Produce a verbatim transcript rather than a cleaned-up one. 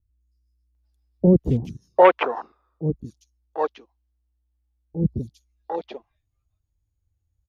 ocho, ocho, ocho, ocho, ocho, ocho,